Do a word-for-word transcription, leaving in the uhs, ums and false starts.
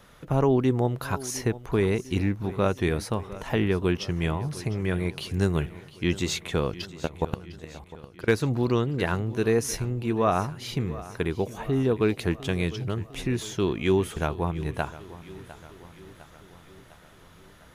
바로 우리 몸 각 세포의 일부가 되어서 탄력을 주며 생명의 기능을 유지시켜 준다고 하는데요. 그래서 물은 양들의 생기와 힘 그리고 활력을 결정해주는 필수 요소라고 합니다.